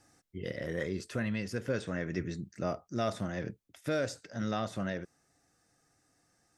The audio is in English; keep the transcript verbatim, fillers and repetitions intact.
Yeah, that is twenty minutes. The first one I ever did was like last one I ever, first and last one I ever